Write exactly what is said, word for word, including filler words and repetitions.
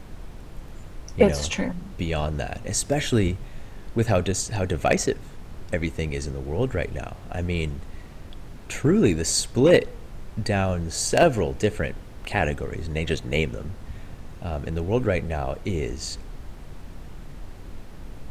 You it's know, true. Beyond that, especially with how dis- how divisive everything is in the world right now. I mean, truly the split down several different categories, and they just name them, um, in the world right now is